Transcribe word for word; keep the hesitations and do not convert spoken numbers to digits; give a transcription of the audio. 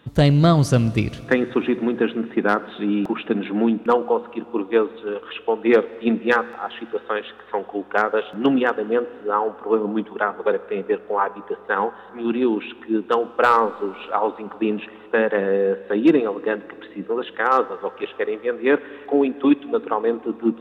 Tem mãos a medir. Têm surgido muitas necessidades e custa-nos muito não conseguir, por vezes, responder de imediato às situações que são colocadas. Nomeadamente, há um problema muito grave agora que tem a ver com a habitação. Senhorios que dão prazos aos inquilinos para saírem, alegando que precisam das casas ou que as querem vender, com o intuito, naturalmente, de